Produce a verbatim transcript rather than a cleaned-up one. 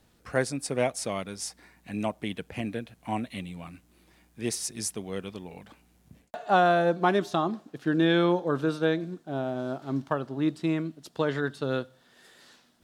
presence of outsiders, and not be dependent on anyone. This is the word of the Lord. Uh, my name's Tom. If you're new or visiting, uh, I'm part of the lead team. It's a pleasure to